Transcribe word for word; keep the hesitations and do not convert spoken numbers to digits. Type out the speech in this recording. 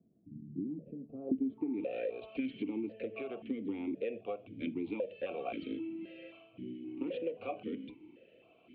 Reaction time to stimuli is tested on this computer program input and result analyzer. Personal comfort